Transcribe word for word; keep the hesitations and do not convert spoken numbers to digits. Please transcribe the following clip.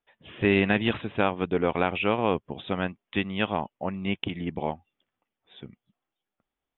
Ces navires se servent de leur largeur pour se maintenir en équilibre.